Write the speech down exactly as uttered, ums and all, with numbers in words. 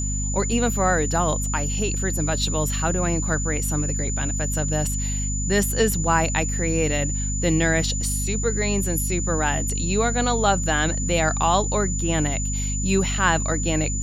Or even for our adults, I hate fruits and vegetables. How do I incorporate some of the great benefits of this? This is why I created the Nourish Super Greens and Super Reds. You are going to love them. They are all organic. You have organic